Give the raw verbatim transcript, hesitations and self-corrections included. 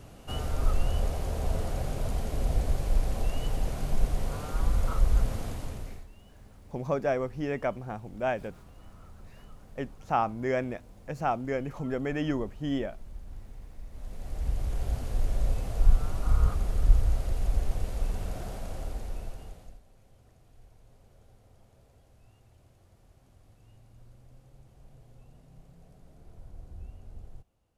ผมเข้าใจว่าพี่จะกลับมาหาผมได้แต่ไอ้สามเดือนเนี่ยไอ้สามเดือนที่ผมจะไม่ได้อยู่กับพี่อ่ะ